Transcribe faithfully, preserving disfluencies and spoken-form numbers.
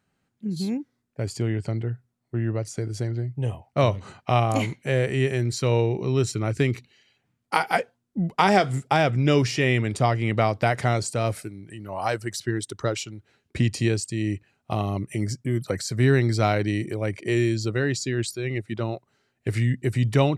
Mm-hmm. Did I steal your thunder? Were you about to say the same thing? No. Oh, um, and so listen, I think I, I I have I have no shame in talking about that kind of stuff, and you know I've experienced depression, P T S D, um, like severe anxiety. Like it is a very serious thing. If you don't if you if you don't